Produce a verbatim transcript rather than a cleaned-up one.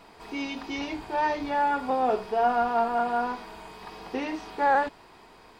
И тихая вода, ты скажи.